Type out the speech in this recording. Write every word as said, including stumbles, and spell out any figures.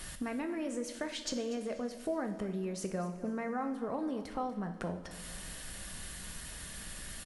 My memory is as fresh today as it was four and thirty years ago, when my wrongs were only a twelve-month-old.